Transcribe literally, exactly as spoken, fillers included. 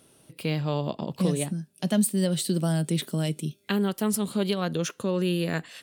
takého okolia. Jasne. A tam si teda študovala na tej škole aj ty? Áno, tam som chodila do školy a